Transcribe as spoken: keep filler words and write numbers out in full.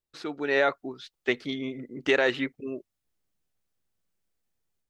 seu boneco, tem que interagir com.